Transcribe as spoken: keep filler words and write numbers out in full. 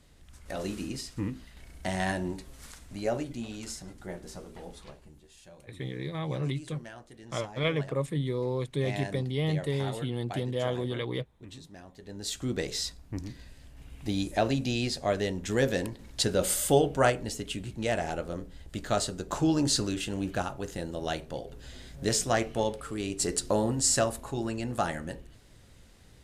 L E Ds, mm-hmm. and the L E Ds, let me grab this other bulb so I can just show it. Yo digo, ah, bueno, listo. Hágale, profe, yo estoy aquí pendiente. Si no entiende algo, yo le voy a... Which is mounted in the screw base. Mm-hmm. The L E Ds are then driven to the full brightness that you can get out of them because of the cooling solution we've got within the light bulb. This light bulb creates its own self-cooling environment.